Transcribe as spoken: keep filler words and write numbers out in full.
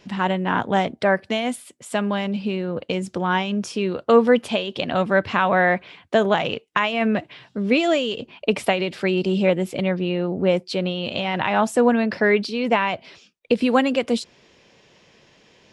how to not let darkness, someone who is blind, to overtake and overpower the light. I am really excited for you to hear this interview with Ginny. And I also want to encourage you that if you want to get the